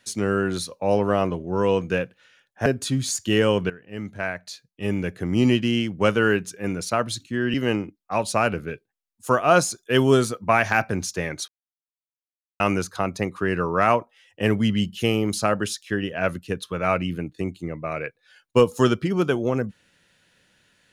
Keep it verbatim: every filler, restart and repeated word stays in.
listeners all around the world that had to scale their impact in the community, whether it's in the cybersecurity, even outside of it. For us, it was by happenstance on this content creator route, and we became cybersecurity advocates without even thinking about it. But for the people that want to